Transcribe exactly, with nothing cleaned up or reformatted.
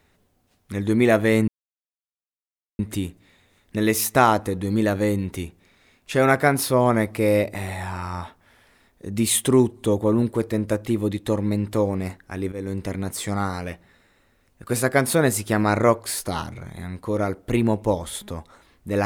nel duemilaventi, nell'estate duemilaventi, c'è una canzone che eh, ha distrutto qualunque tentativo di tormentone a livello internazionale. E questa canzone si chiama Rockstar, è ancora al primo posto